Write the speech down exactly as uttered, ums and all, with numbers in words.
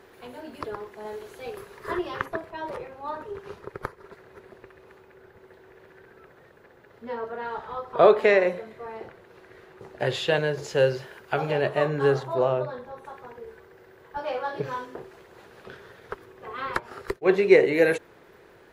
I know you don't, but I'm just saying. Honey, I'm so proud that you're vlogging. No, but I'll, I'll call okay. them for it. As Shanna says, I'm okay, going to end this hold, vlog. Hold on, don't stop vlogging. Okay, love you, Mom. Bye. What'd you get? You got a